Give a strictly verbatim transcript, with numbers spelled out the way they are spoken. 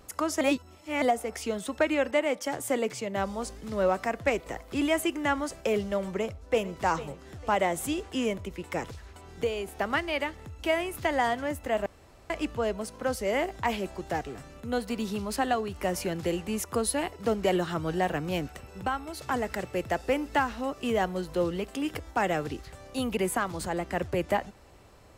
En la sección superior derecha seleccionamos Nueva carpeta y le asignamos el nombre Pentaho para así identificarla. De esta manera queda instalada nuestra herramienta y podemos proceder a ejecutarla. Nos dirigimos a la ubicación del disco C donde alojamos la herramienta. Vamos a la carpeta Pentaho y damos doble clic para abrir. Ingresamos a la carpeta